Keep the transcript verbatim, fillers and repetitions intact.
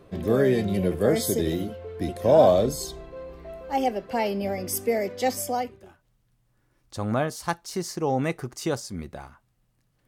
Gurion University because I have a pioneering spirit just like. 정말 사치스러움의 극치였습니다.